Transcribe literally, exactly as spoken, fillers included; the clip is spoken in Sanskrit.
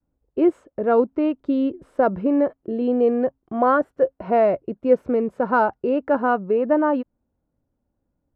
इस् रौते की सभिन् लिनिन् मास्त् है इत्यस्मिन् सः एकः वेदनायुक्तः